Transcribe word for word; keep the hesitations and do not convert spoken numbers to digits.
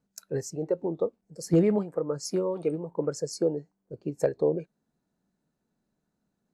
al siguiente punto. Entonces ya vimos información, ya vimos conversaciones. Aquí sale todo mezclado.